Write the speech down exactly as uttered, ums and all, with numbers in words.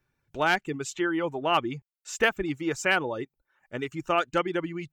Black and Mysterio the Lobby, Stephanie via satellite, and if you thought W W E